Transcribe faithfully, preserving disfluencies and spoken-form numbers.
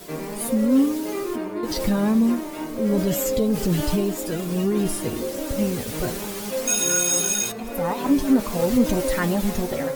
Smooth, rich caramel, and the distinctive taste of Reese's peanut butter. If Sarah hadn't told Nicole who told Tanya who told Erica,